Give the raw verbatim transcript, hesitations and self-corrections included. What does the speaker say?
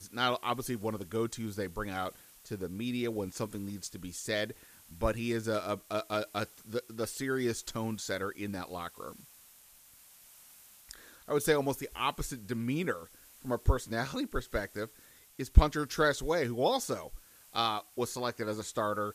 not obviously one of the go-tos they bring out to the media when something needs to be said, but he is a, a, a, a, a the, the serious tone setter in that locker room. I would say almost the opposite demeanor from a personality perspective is puncher Tress Way, who also uh, was selected as a starter